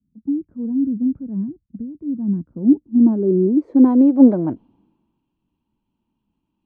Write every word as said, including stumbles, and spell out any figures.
बे खौरां बिजोंफोरा बे दैबानाखौ हिमालयनि सुनामि बुंदोंमोन।